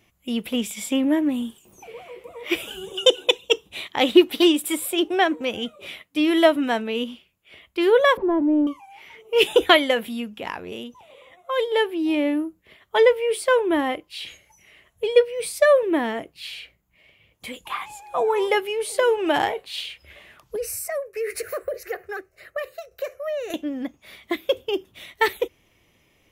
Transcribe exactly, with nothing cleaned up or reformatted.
Are you pleased to see Mummy? Are you pleased to see Mummy? Do you love Mummy? Do you love Mummy? I love you, Gary. I love you. I love you so much. I love you so much. Do it, Gaz. Oh, I love you so much. We're so beautiful. What's going on? Where are you going?